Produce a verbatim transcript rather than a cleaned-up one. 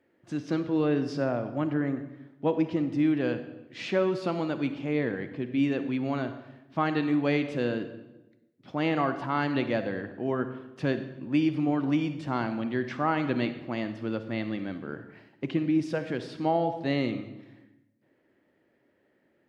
It's as simple as uh, wondering what we can do to show someone that we care. It could be that we want to find a new way to plan our time together, or to leave more lead time when you're trying to make plans with a family member. It can be such a small thing,